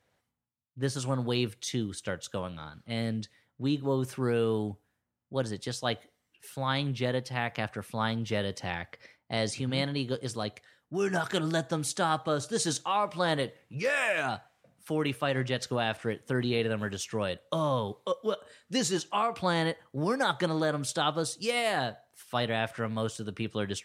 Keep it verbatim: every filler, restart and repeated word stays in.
this is when wave two starts going on. And we go through, what is it, just like flying jet attack after flying jet attack as humanity go- is like, we're not going to let them stop us. This is our planet. Yeah! forty fighter jets go after it. thirty-eight of them are destroyed. Oh, uh, well, this is our planet. We're not going to let them stop us. Yeah! Fighter after them. Most of the people are destroyed.